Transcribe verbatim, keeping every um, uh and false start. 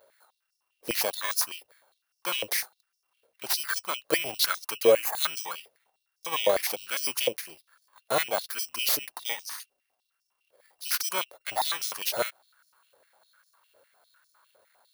he said harshly. Don't. But he could not bring himself to draw his hand away, otherwise than very gently, and after a decent pause. He stood up and held out his hand.